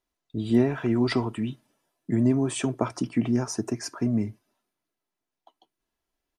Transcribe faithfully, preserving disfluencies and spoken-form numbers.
Hier et aujourd'hui, une émotion particulière s'est exprimée.